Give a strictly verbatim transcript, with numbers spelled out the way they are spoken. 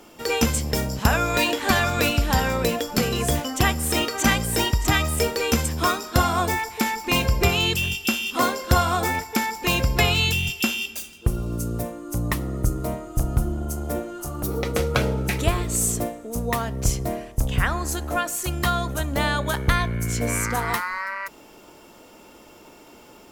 Neat, hurry, hurry, hurry, please. Taxi, taxi, taxi, neat. Honk, honk, beep, beep. Honk, honk, beep, beep. Guess what? Cows are crossing over now. We're at a stop.